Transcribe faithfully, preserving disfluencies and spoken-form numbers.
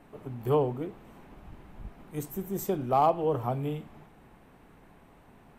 उद्योग स्थिति से लाभ और हानि